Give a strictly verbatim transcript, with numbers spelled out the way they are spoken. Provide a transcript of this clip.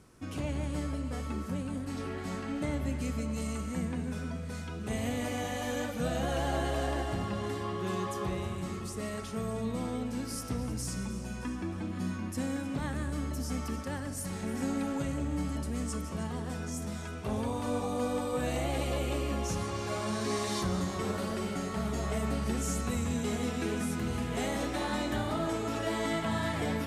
Caring but we win, never giving in, never. The waves that roll on the stormy sea turn mountains into dust, the wind that wins at last. Always running on endlessly.